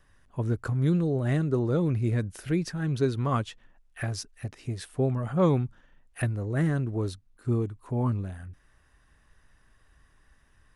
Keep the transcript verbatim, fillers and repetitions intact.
Of the communal land alone he had three times as much as at his former home, and the land was good corn land.